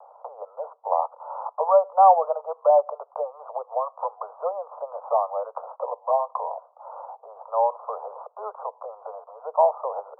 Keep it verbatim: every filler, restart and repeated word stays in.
see in this block. But right now we're going to get back into things with one from Brazilian singer-songwriter Castelo Branco. He's known for his spiritual themes in his music, also his